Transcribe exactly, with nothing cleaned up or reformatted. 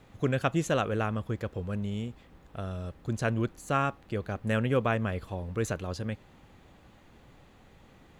คุณนะครับที่สละเวลามาคุยกับผมวันนี้คุณชันวุฒิทราบเกี่ยวกับแนวนโยบายใหม่ของบริษัทเราใช่ไหม